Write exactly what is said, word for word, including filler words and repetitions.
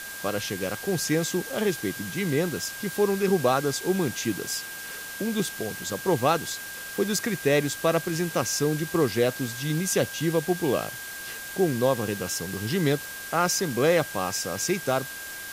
para chegar a consenso a respeito de emendas que foram derrubadas ou mantidas. Um dos pontos aprovados foi dos critérios para apresentação de projetos de iniciativa popular. Com nova redação do regimento, a Assembleia passa a aceitar